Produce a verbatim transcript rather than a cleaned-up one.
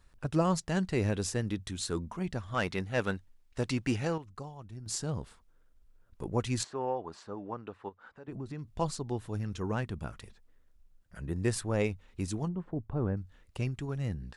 At last Dante had ascended to so great a height in heaven that he beheld God himself. But what he saw was so wonderful that it was impossible for him to write about it. And in this way his wonderful poem came to an end.